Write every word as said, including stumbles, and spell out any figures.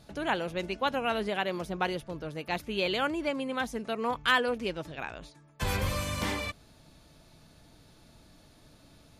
A los veinticuatro grados llegaremos en varios puntos de Castilla y León y de mínimas en torno a los diez doce grados.